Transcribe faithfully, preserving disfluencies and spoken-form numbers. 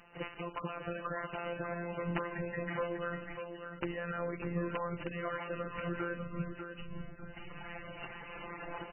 Yeah, now we can move on to New York seven hundred.